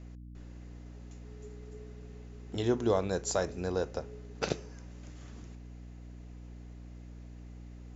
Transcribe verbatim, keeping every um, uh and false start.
не люблю анет сай нилетто